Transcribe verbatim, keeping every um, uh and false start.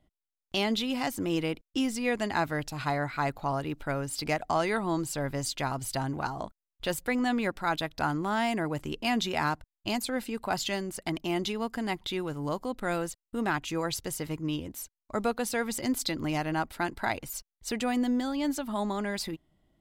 Angie has made it easier than ever to hire high-quality pros to get all your home service jobs done well. Just bring them your project online or with the Angie app, answer a few questions, and Angie will connect you with local pros who match your specific needs. Or book a service instantly at an upfront price. So join the millions of homeowners who